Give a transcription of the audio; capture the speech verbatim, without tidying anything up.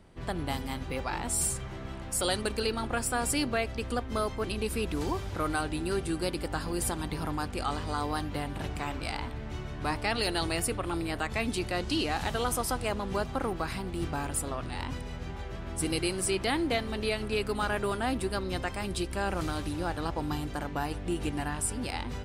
tendangan bebas. Selain bergelimang prestasi baik di klub maupun individu, Ronaldinho juga diketahui sangat dihormati oleh lawan dan rekannya. Bahkan Lionel Messi pernah menyatakan jika dia adalah sosok yang membuat perubahan di Barcelona. Zinedine Zidane dan mendiang Diego Maradona juga menyatakan jika Ronaldinho adalah pemain terbaik di generasinya.